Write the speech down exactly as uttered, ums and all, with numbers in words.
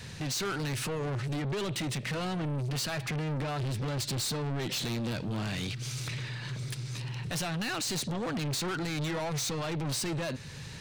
And certainly for the ability to come, and this afternoon God has blessed us so richly in that way. As I announced this morning, certainly, and you're also able to see that